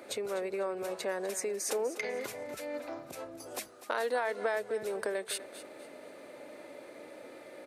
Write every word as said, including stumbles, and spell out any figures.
watching my video on my channel. See you soon. I'll write back with new collection.